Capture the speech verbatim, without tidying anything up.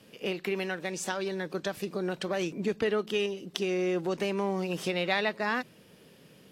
el crimen organizado y el narcotráfico en nuestro país. Yo espero que, que votemos en general acá.